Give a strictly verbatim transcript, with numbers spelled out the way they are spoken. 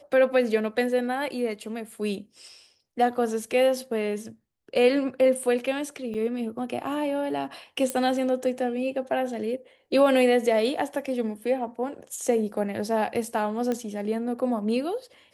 pero pues yo no pensé nada y de hecho me fui. La cosa es que después él, él fue el que me escribió y me dijo como que, ay, hola, ¿qué están haciendo tú y tu amiga para salir? Y bueno, y desde ahí hasta que yo me fui a Japón, seguí con él, o sea, estábamos así saliendo como amigos